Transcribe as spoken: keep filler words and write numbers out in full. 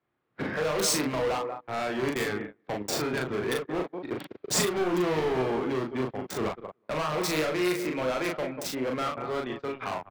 很好羡慕啦，啊，有一點諷刺這樣子，也我羨慕又又又諷刺吧。咁啊，好似有啲羨慕有啲諷刺咁樣。我說你真好。